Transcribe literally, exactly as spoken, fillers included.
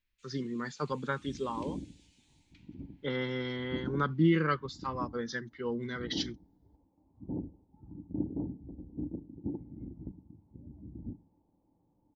simili, ma è stato a Bratislava. E una birra costava per esempio un euro e cento.